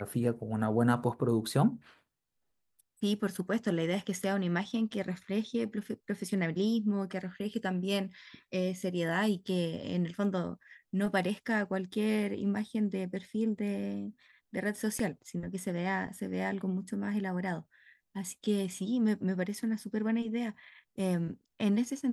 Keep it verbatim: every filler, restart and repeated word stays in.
fotografía con una buena postproducción? Sí, por supuesto, la idea es que sea una imagen que refleje profe profesionalismo, que refleje también eh, seriedad y que en el fondo no parezca cualquier imagen de perfil de, de red social, sino que se vea, se vea algo mucho más elaborado. Así que sí, me, me parece una súper buena idea. Eh, en ese sentido,